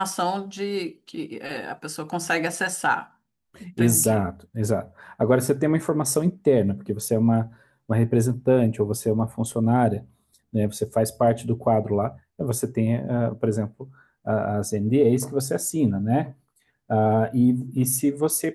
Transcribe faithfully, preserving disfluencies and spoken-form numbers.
informação de que é, a pessoa consegue acessar. Entendi. Exato, exato. Agora você tem uma informação interna, porque você é uma, uma representante ou você é uma funcionária, né? Você faz parte do quadro lá. Você tem, uh, por exemplo, uh, as N D As que você assina, né? Uh, e, e se você